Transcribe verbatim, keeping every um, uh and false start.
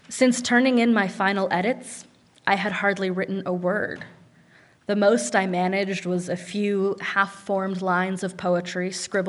Since turning in my final edits, I had hardly written a word. The most I managed was a few half-formed lines of poetry scribbled